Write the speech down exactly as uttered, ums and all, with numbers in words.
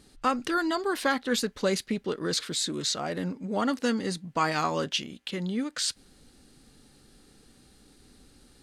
Um, there are a number of factors that place people at risk for suicide, and one of them is biology. Can you explain?